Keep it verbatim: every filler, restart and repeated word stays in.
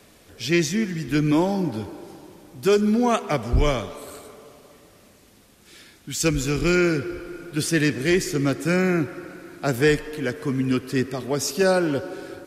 Jésus lui demande « Donne-moi à boire ». Nous sommes heureux de célébrer ce matin avec la communauté paroissiale